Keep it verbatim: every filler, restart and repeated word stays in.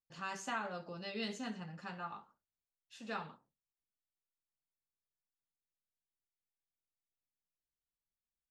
它下了国内院线才能看到，是这样吗？